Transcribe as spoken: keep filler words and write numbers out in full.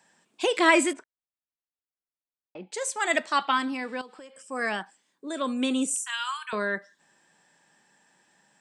Hey guys, it's I just wanted to pop on here real quick for a little mini-sode or